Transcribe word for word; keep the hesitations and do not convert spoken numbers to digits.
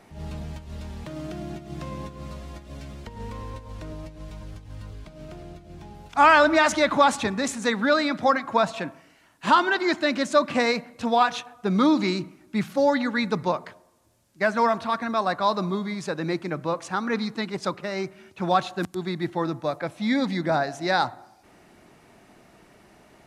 All right, let me ask you a question. This is a really important question. How many of you think it's okay to watch the movie before you read the book? You guys know what I'm talking about? Like all the movies that they make into books. How many of you think it's okay to watch the movie before the book? A few of you guys, yeah.